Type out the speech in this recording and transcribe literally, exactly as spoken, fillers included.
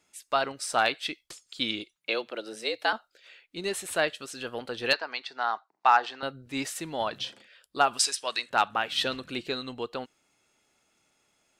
para um site que eu produzi, tá? E nesse site vocês já vão estar diretamente na página desse mod. Lá vocês podem estar baixando, clicando no botão